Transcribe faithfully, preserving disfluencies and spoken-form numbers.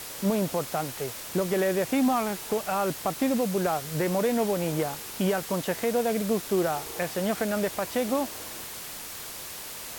muy importante. Lo que le decimos al, al Partido Popular de Moreno Bonilla y al consejero de Agricultura, el señor Fernández Pacheco,